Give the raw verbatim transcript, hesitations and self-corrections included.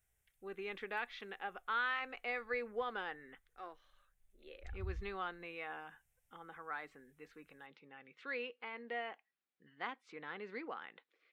with the introduction of I'm Every Woman. Oh, yeah. It was new on the uh, on the horizon this week in nineteen ninety-three, and uh, that's your nineties Rewind.